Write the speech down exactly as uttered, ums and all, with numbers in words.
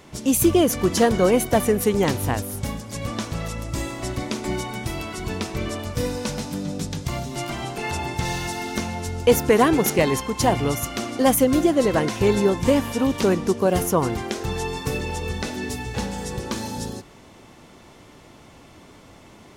Y sigue escuchando estas enseñanzas. Esperamos que al escucharlos, la semilla del Evangelio dé fruto en tu corazón.